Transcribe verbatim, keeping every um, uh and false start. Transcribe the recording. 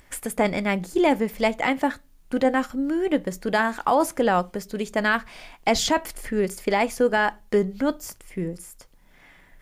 dass dein Energielevel vielleicht einfach, du danach müde bist, du danach ausgelaugt bist, du dich danach erschöpft fühlst, vielleicht sogar benutzt fühlst.